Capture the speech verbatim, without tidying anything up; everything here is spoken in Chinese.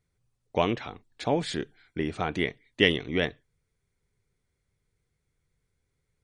广场、超市、理发店、电影院。